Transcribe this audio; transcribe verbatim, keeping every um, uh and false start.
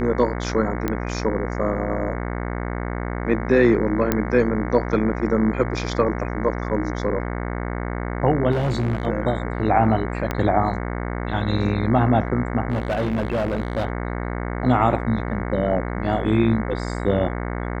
الدنيا ضغط شوية عندنا في الشغل، ف متضايق والله، متضايق من الضغط اللي أنا فيه ده، ما باحبش أشتغل تحت الضغط خالص بصراحة. هو لازم ف الضغط في العمل بشكل عام، يعني مهما كنت مهما في أي مجال أنت. أنا عارف إنك أنت كيميائي، بس